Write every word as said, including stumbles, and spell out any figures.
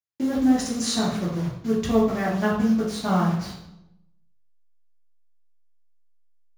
The most insufferable would talk about nothing but science.